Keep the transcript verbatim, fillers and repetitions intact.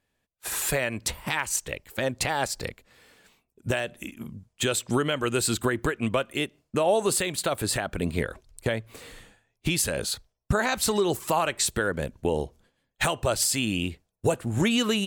fantastic, fantastic. That just remember, this is Great Britain, but it all the same stuff is happening here. OK, he says perhaps a little thought experiment will help us see what really